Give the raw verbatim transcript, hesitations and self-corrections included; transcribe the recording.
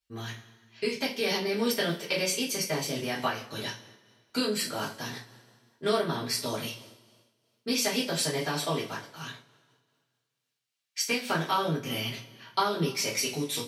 Yhtäkkiä hän ei muistanut edes itsestäänselviä paikkoja. Kungsgatan, Norrmalmstorg. Missä hitossa ne taas olivatkaan? Stefan Almgren, Almikseksi kutsuttu